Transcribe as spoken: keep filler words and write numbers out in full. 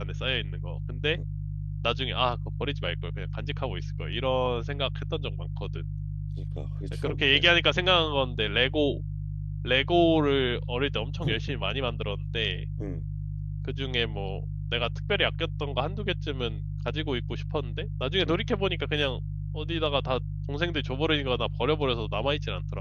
안에 쌓여있는 거. 근데 나중에 아 그거 버리지 말걸 그냥 간직하고 있을걸 이런 생각했던 적 많거든. 그러니까 그게 그렇게 추억이네. 얘기하니까 생각난 건데 레고 레고를 어릴 때 엄청 열심히 많이 만들었는데 응. 그 중에 뭐 내가 특별히 아꼈던 거 한두 개쯤은 가지고 있고 싶었는데 나중에 응. 돌이켜보니까 그냥 어디다가 다 동생들 줘버리거나 버려버려서 남아있진 않더라.